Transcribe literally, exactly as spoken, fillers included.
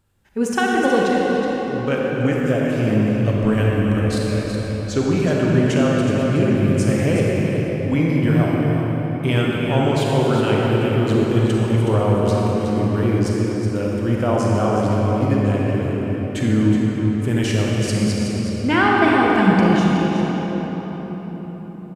It was time for the legit. But with that came a brand new price tag. So we had to reach out to the community and say, hey, we need your help. And almost overnight, I think it was within twenty-four hours, we raised the three thousand dollars that we needed that year to finish out the season. Now they have a foundation.